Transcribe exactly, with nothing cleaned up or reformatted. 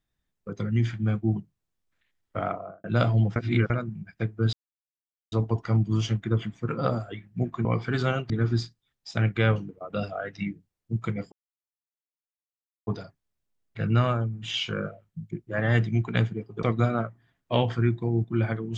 ثمانين في المية جول. فلا هم فريق فعلا محتاج بس يظبط كام بوزيشن كده في الفرقة. هي- ممكن هو فريق زي انت ينافس السنة الجاية واللي بعدها عادي، ممكن ياخدها. لأنها مش يعني عادي، ممكن أي فريق ياخدها. ده أنا أه فريق قوي وكل حاجة.